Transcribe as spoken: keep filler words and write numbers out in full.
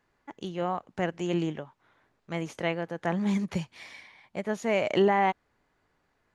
y yo perdí el hilo, me distraigo totalmente. Entonces, la